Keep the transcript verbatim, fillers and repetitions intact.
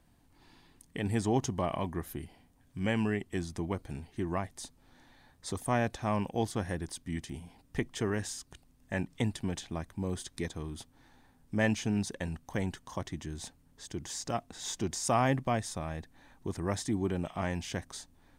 In his autobiography, Memory is the Weapon, he writes, Sophiatown also had its beauty, picturesque and intimate like most ghettos. Mansions and quaint cottages stood, st- stood side by side with rusty wooden iron shacks